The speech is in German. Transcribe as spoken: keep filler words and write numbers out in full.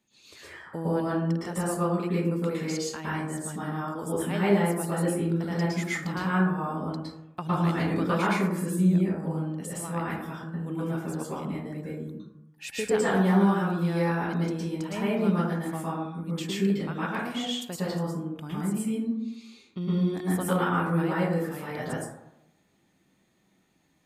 Und das war rückblickend wirklich eines meiner großen Highlights, weil es eben relativ spontan war und auch noch eine Überraschung für sie. Und es war einfach ein wundervolles Wochenende in Berlin. Später im Januar haben wir mit den Teilnehmerinnen vom Retreat in Marrakesch zwanzig neunzehn so eine Art Revival gefeiert.